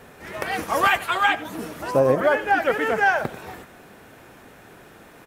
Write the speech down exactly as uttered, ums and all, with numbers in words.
All right, all right. Stay there. Peter, Peter.